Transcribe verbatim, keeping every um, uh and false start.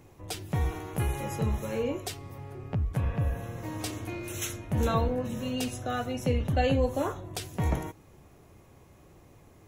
ऐसे होगा ये। ब्लाउज भी इसका भी सिल्क का ही होगा।